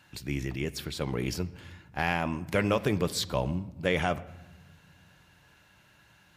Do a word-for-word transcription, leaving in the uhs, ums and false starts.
to these idiots for some reason. Um, they're nothing but scum. They have